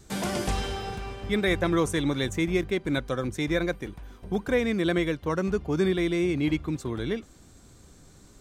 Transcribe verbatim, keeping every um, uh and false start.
இன்றைய தமிழோசையில் முதலில் செய்தியறிக்கை, பின்னர் தொடரும் செய்தியரங்கத்தில் உக்ரைனின் நிலைமைகள் தொடர்ந்து கொதிநிலையிலேயே நீடிக்கும் சூழலில்